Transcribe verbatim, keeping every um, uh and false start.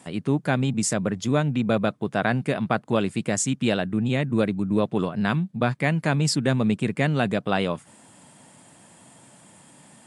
itu kami bisa berjuang di babak putaran keempat kualifikasi Piala Dunia dua ribu dua puluh enam, bahkan kami sudah memikirkan laga playoff.